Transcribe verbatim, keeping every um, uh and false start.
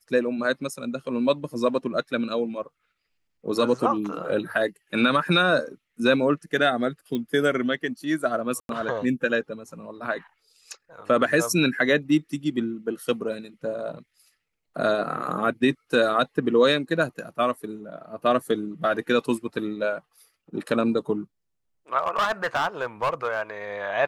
تلاقي الامهات مثلا دخلوا المطبخ ظبطوا الاكله من اول مره وظبطوا بالظبط الحاجه، انما احنا زي ما قلت كده عملت كونتينر ماك اند تشيز على مثلا على اتنين تلاته مثلا ولا حاجه. فبحس ان الحاجات دي بتيجي بالخبره، يعني انت عديت قعدت بالويم كده هتعرف هتعرف بعد كده تظبط الكلام ده كله. الواحد بيتعلم برضه، يعني عارف